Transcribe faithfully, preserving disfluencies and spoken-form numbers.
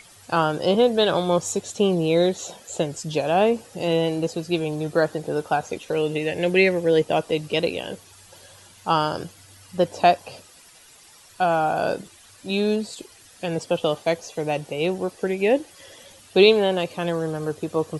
Um, it had been almost sixteen years since Jedi, and this was giving new breath into the classic trilogy that nobody ever really thought they'd get again. Um, the tech uh, used and the special effects for that day were pretty good, but even then I kind of remember people com-